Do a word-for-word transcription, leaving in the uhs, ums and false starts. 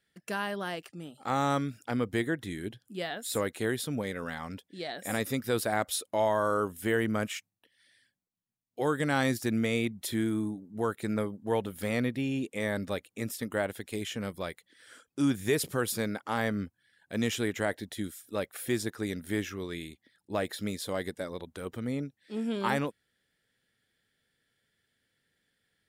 A guy like me. Um, I'm a bigger dude. Yes. So I carry some weight around. Yes. And I think those apps are very much organized and made to work in the world of vanity and like instant gratification of like, ooh, this person I'm initially attracted to like physically and visually likes me, so I get that little dopamine. Mm-hmm. I don't